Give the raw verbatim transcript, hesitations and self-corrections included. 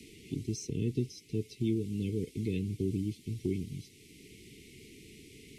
He decided that he would never again believe in dreams.